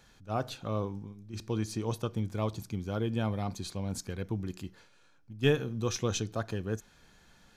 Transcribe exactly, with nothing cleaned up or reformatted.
dať k dispozícii ostatným zdravotníckym zariadeniam v rámci Slovenskej republiky. Kde došlo ešte k takej veci,